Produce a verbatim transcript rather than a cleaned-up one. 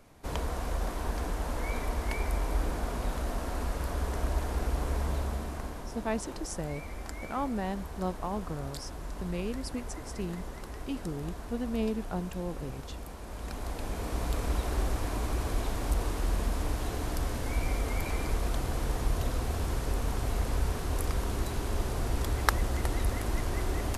Suffice it to say that all men love all girls, the maid of sweet sixteen equally with the maid of untold age.